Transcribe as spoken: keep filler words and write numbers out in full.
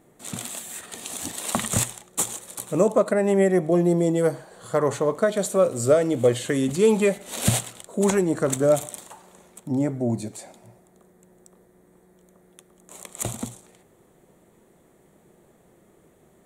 Но, по крайней мере, более-менее хорошего качества за небольшие деньги. Хуже никогда не будет.